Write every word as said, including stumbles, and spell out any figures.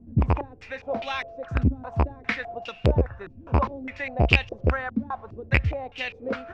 Fish for black chicks and try to stack shit, but the fact is, the only thing that catches rap rappers, but they can't catch me.